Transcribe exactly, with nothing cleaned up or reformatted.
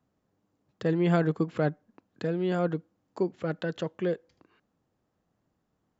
tell me how to cook tell me how to cook Prata Chocolate